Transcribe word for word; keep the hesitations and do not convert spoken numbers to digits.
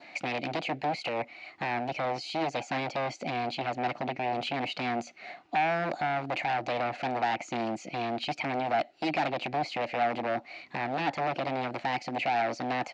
vaccinated and get your booster um, because she is a scientist and she has a medical degree and she understands all of the trial data from the vaccines, and she's telling you that you've got to get your booster if you're eligible, um, not to look at any of the facts of the trials and not